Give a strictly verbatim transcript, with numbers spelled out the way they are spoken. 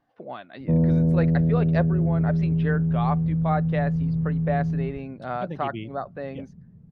one, because it's like I feel like everyone. I've seen Jared Goff do podcasts. He's pretty fascinating, uh, talking about things. Yeah.